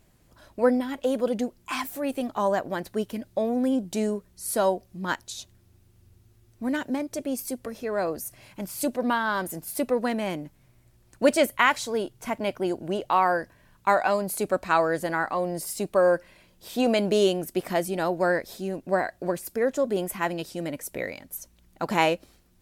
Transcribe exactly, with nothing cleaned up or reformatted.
We're not able to do everything all at once. We can only do so much. We're not meant to be superheroes and super moms and super women, which is actually technically we are our own superpowers and our own super human beings because, you know, we're hum- we're we're spiritual beings having a human experience. Okay?